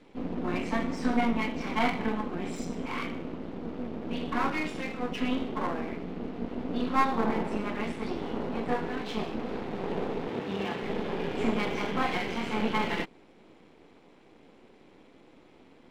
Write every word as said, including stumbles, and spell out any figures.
외선 소방열차가 들어오고 있습니다. The Outer Circle Train for Nihon Women's University is approaching. 이어는 승강장과 열차 사이가